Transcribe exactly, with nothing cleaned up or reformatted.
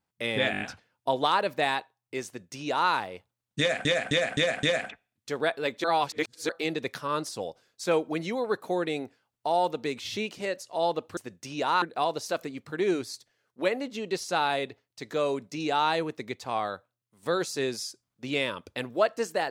And yeah. a lot of that is the D I. Yeah, yeah, yeah, yeah, yeah. Direct, like draw into the console. So when you were recording all the Big Chic hits, all the the D I, all the stuff that you produced, when did you decide to go D I with the guitar versus the amp? And what does that